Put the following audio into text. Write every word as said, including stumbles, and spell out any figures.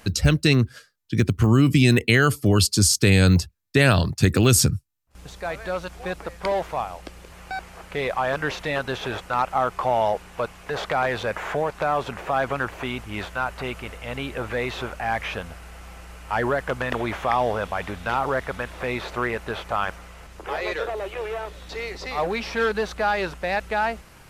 attempting to get the Peruvian Air Force to stand down. Take a listen. This guy doesn't fit the profile. Okay, I understand this is not our call, but this guy is at four thousand five hundred feet. He is not taking any evasive action. I recommend we follow him. I do not recommend phase three at this time. Are we sure this guy is bad guy?